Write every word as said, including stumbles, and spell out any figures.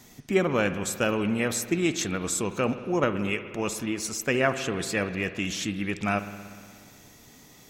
Первая двусторонняя встреча на высоком уровне после состоявшегося в две тысячи девятнадцатом